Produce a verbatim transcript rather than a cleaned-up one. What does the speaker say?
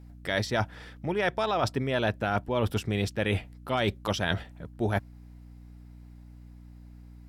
hyökkäisi. Ja mulla jäi palavasti mieleen tämä puolustusministeri Kaikkosen puhe